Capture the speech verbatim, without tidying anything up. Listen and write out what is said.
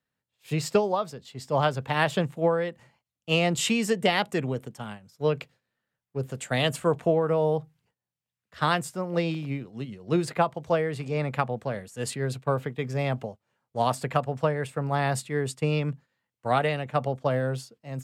she still loves it. She still has a passion for it, and she's adapted with the times. Look, with the transfer portal, constantly you, you lose a couple players, you gain a couple players. This year's a perfect example. Lost a couple players from last year's team, brought in a couple players, and